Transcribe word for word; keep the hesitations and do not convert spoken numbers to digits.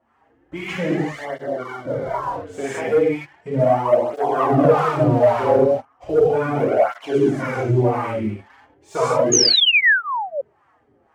Teaching, say, you know, or hold on to that just because you want to be somebody.